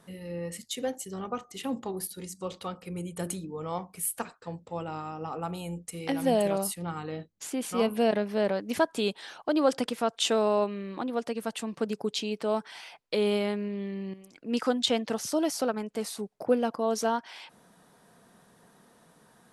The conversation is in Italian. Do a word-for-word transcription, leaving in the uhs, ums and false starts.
Eh, se ci pensi da una parte c'è un po' questo risvolto anche meditativo, no? Che stacca un po' la, la- la mente, È la mente vero. razionale, Sì, sì, è no? vero, è vero. Difatti, ogni volta che faccio, mm, ogni volta che faccio un po' di cucito, ehm, mi concentro solo e solamente su quella cosa